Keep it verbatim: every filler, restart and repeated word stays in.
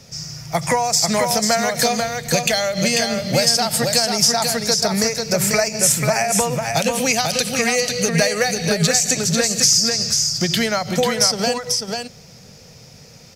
Across, Across North, America, North America, the Caribbean, the Caribbean West Africa, West and East Africa, Africa to make the flights viable. And if we have to create the direct logistics links between our ports of entry